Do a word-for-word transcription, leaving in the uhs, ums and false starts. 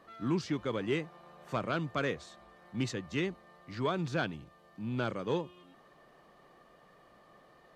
Lúcio Cavaller, Ferran Parés. Missatger, Joan Zani. Narrador,